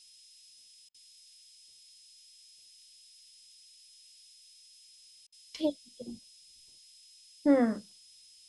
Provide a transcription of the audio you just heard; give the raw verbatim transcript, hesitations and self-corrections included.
ठीक है। हम्म।